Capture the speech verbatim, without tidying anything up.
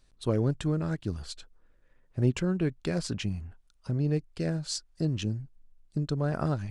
So I went to an oculist, and he turned a gasogene, I mean a gas engine, into my eye.